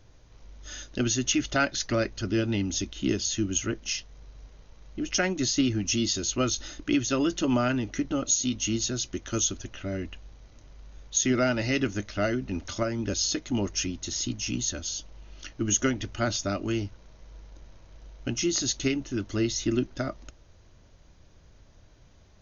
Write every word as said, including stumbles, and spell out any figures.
There was a chief tax collector there named Zacchaeus, who was rich. He was trying to see who Jesus was, but he was a little man and could not see Jesus because of the crowd. So he ran ahead of the crowd and climbed a sycamore tree to see Jesus, who was going to pass that way. When Jesus came to the place, he looked up.